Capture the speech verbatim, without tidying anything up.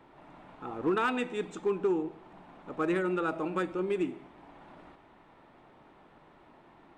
రుణాన్ని తీర్చుకుంటూ పదిహేడు వందల తొంభై తొమ్మిది